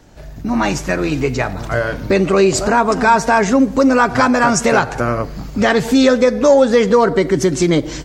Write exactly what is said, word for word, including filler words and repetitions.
Nu mai stărui degeaba. A... Pentru o ispravă ca asta ajung până la camera înstelată. Da. Dar fi el de douăzeci de ori pe cât se ține